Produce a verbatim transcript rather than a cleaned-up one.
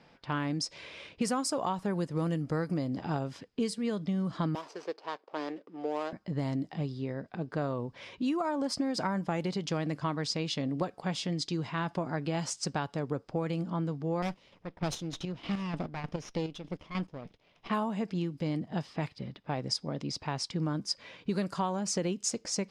Times. He's also author with Ronan Bergman of Israel Knew Hamas's Attack Plan More Than a Year Ago. You, our listeners, are invited to join the conversation. What questions do you have for our guests about their reporting on the war? What questions do you have about the stage of the conflict? How have you been affected by this war these past two months? You can call us at eight six six,